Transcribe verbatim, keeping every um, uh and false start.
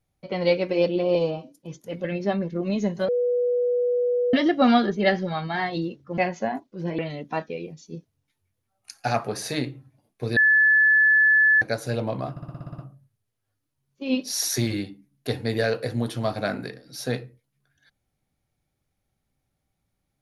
Tendría que pedirle este permiso a mis roomies, entonces tal vez le podemos decir a su mamá y con casa, pues ahí en el patio y así. Ah, pues sí. Podría ir a la casa de la mamá. Sí, Sí, que es media, es mucho más grande. Sí.